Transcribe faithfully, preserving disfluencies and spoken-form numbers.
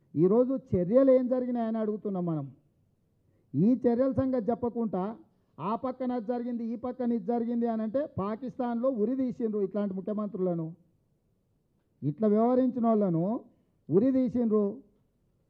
ఈరోజు చర్యలు ఏం జరిగినాయని అడుగుతున్నాం మనం. ఈ చర్యల సంగతి చెప్పకుండా ఆ పక్కన అది జరిగింది ఈ పక్కన ఇది జరిగింది అని అంటే పాకిస్తాన్లో ఉరి తీసిండ్రు ఇట్లాంటి ముఖ్యమంత్రులను, ఇట్లా వ్యవహరించిన వాళ్ళను ఉరి తీసిండ్రు.